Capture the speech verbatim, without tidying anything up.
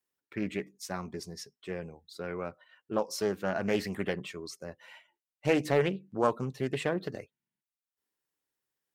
Puget Sound Business Journal. So uh, lots of uh, amazing credentials there. Hey, Tony, welcome to the show today.